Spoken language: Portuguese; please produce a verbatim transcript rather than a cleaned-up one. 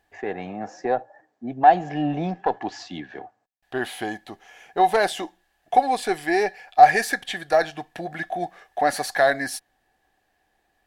referência e mais limpa possível. Perfeito. Elvésio, como você vê a receptividade do público com essas carnes?